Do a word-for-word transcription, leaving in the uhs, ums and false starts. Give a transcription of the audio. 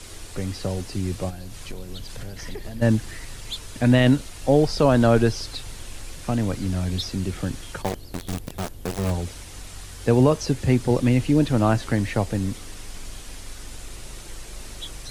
being sold to you by a joyless person. And then, and then also I noticed, funny what you notice in different cultures of the world. There were lots of people. I mean, if you went to an ice cream shop in